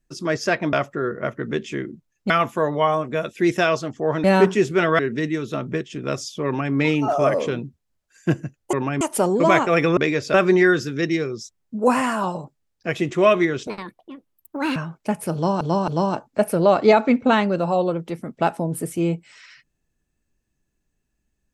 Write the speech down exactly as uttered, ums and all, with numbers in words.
It's my second after after BitChute. Around for a while. I've got three thousand four hundred. Yeah. BitChute's been around videos on BitChute. That's sort of my main oh. collection. or my, That's a go lot. Back like a biggest eleven years of videos. Wow. Actually, twelve years. Yeah. Wow. That's a lot, lot, lot. That's a lot. Yeah, I've been playing with a whole lot of different platforms this year.